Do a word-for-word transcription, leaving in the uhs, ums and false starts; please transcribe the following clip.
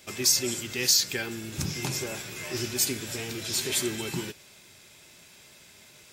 This sitting at your desk um, is, uh, is a distinct advantage, especially when working with